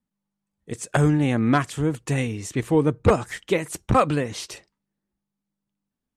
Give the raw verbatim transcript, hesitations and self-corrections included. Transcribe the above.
It's only a matter of days before the book gets published.